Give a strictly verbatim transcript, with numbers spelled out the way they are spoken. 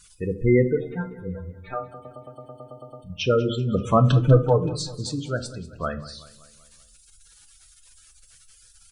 It appeared that Catherine had come and chosen the front of her body as his resting place.